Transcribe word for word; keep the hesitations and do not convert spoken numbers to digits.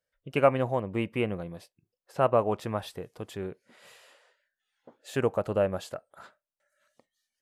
池上の方の ブイピーエヌ が今、サーバーが落ちまして、途中、収録が途絶えました。